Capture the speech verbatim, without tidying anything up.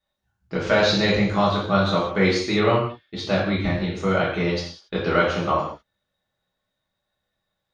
The fascinating consequence of Bayes' theorem is that we can infer against the direction of